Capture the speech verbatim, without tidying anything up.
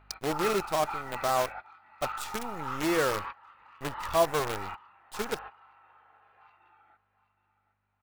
we're really talking about a two-year recovery, two to